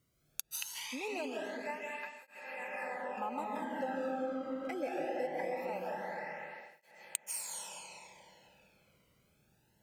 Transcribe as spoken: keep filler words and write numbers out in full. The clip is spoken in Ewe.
Nyɔnu ɖeka, mama atɔ̃, ele eƒe akpa me.